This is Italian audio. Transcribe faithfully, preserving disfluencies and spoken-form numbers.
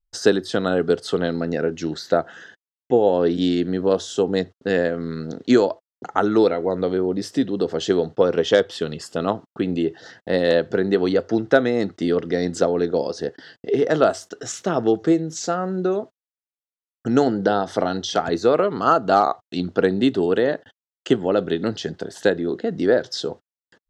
selezionare persone in maniera giusta. Poi mi posso met ehm, io allora quando avevo l'istituto facevo un po' il receptionist, no, quindi, ehm, prendevo gli appuntamenti, organizzavo le cose. E allora st stavo pensando non da franchisor, ma da imprenditore che vuole aprire un centro estetico, che è diverso.